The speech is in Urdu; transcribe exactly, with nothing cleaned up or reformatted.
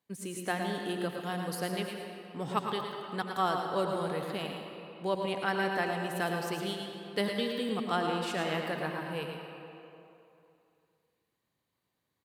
سیستانی ایک افغان مصنف، محقق، نقاد اور مورخ ہیں وہ اپنے اعلیٰ تعلیمی سالوں سے ہی تحقیقی مقالے شائع کر رہا ہے۔